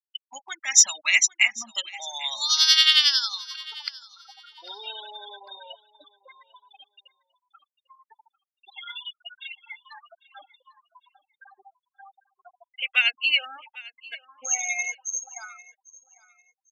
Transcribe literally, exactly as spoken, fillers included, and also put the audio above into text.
Pupunta sa West S O S Mall. Si Baggy, oh. Si Baggy, oh.